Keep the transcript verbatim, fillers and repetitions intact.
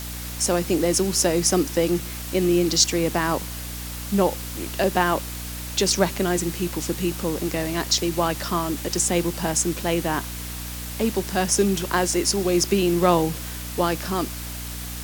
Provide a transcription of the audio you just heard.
So I think there's also something in the industry about not about just recognising people for people and going, actually, why can't a disabled person play that able-personed, as it's always been, role? Why can't